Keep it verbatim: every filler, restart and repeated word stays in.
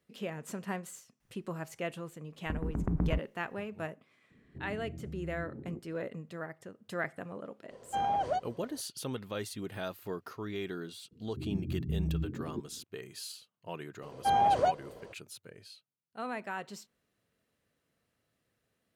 Yeah, sometimes people have schedules and you can't always get it that way, but I like to be there and do it and direct direct them a little bit. So. What is some advice you would have for creators looking to get into the drama space, audio drama space, or audio fiction space? Oh my God, just